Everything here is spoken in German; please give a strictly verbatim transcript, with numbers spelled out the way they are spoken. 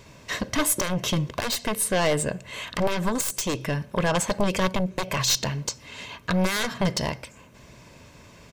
dass dein Kind beispielsweise an der Wursttheke oder was hatten wir gerade im Bäckerstand am Nachmittag